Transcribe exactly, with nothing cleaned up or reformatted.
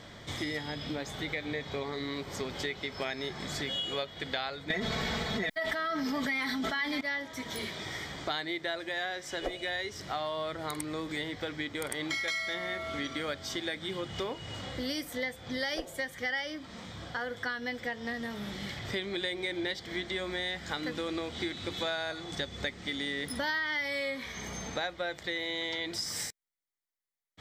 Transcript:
कि यहाँ मस्ती करने, तो हम सोचे कि पानी इसी वक्त डाल दें। काम हो गया, हम पानी डाल चुके, पानी डाल गया है सभी गाइस। और हम लोग यहीं पर वीडियो एंड करते हैं। वीडियो अच्छी लगी हो तो प्लीज़ लाइक सब्सक्राइब और कमेंट करना ना भूलें। फिर मिलेंगे नेक्स्ट वीडियो में हम दोनों क्यूट कपल। जब तक के लिए बाय बाय बाय फ्रेंड्स।